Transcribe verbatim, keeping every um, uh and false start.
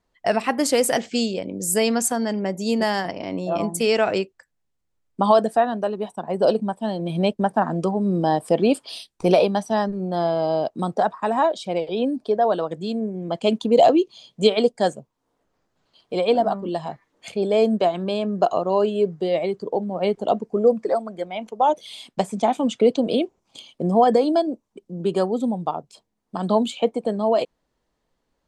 محدش هيسأل فيه، يعني مش زي مثلا المدينة. يعني انت اه، ايه رأيك؟ ما هو ده فعلا ده اللي بيحصل. عايزه اقول لك مثلا ان هناك مثلا عندهم في الريف تلاقي مثلا آه، منطقه بحالها شارعين كده ولا واخدين مكان كبير قوي، دي عيله كذا. العيله بقى اه. كلها خلان بعمام بقرايب، عيله الام وعيله الاب كلهم تلاقيهم متجمعين في بعض. بس انت عارفه مشكلتهم ايه؟ ان هو دايما بيجوزوا من بعض، ما عندهمش حته ان هو